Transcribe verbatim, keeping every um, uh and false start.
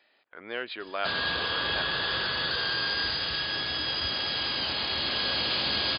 And there's your lap.